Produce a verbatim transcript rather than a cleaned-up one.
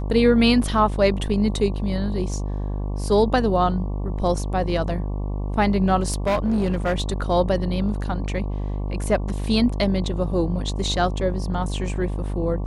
but he remains halfway between the two communities, sold by the one, repulsed by the other, finding not a spot in the universe to call by the name of country, except the faint image of a home which the shelter of his master's roof affords.